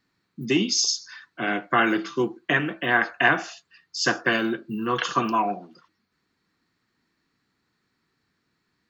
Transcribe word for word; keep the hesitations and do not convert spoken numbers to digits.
dix euh, par le groupe M R F s'appelle Notre Monde.